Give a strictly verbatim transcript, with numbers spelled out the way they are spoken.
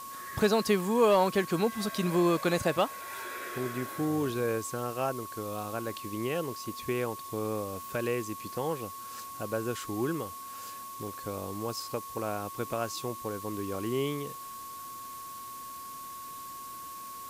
Présentez-vous en quelques mots pour ceux qui ne vous connaîtraient pas. Donc du coup, c'est un rat, donc un rat de la Cuvinière, donc situé entre Falaise et Putange, à Bazoches au Houlme. Donc euh, moi, ce sera pour la préparation pour les ventes de yearling.